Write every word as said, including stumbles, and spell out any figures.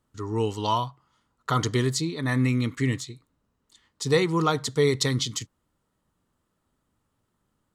the rule of law, accountability, and ending impunity. Today we would like to pay attention to